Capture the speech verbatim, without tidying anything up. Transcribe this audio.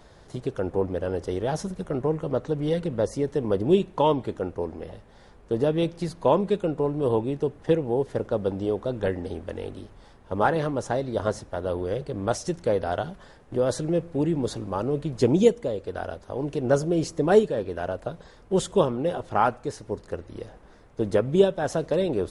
के कंट्रोल में रहना चाहिए। रियासत के कंट्रोल का मतलब यह है कि बैसियत मजमूई कौम के कंट्रोल में है। तो जब एक चीज़ कौम के कंट्रोल में होगी तो फिर वो फ़िरका बंदियों का गढ़ नहीं बनेगी। हमारे यहाँ मसाइल यहाँ से पैदा हुए हैं कि मस्जिद का इदारा जो असल में पूरी मुसलमानों की जमीयत का एक इदारा था, उनके नज़्म इज्तिमाई का एक इदारा था, उसको हमने अफराद के सुपुर्द कर दिया। तो जब भी आप ऐसा करेंगे